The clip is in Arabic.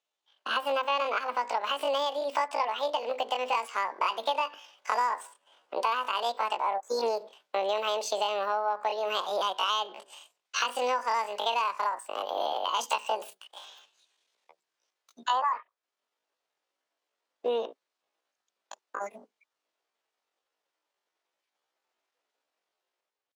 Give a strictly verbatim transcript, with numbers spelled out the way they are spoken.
بحس انها فعلا احلى فترة، بحس ان هي دي الفترة الوحيدة اللي ممكن تعمل فيها اصحاب. بعد كده خلاص انت راحت عليك وهتبقى روتيني، واليوم هيمشي زي ما هو، كل يوم هي... هيتعاد. حاسس ان هو خلاص انت كده خلاص يعني عشتك خلصت. ايوه. امم